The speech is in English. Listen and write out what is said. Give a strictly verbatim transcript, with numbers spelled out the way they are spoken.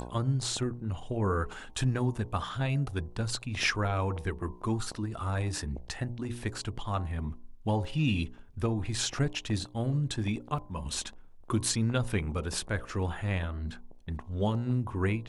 uncertain horror to know that behind the dusky shroud there were ghostly eyes intently fixed upon him, while he, though he stretched his own to the utmost, could see nothing but a spectral hand, and one great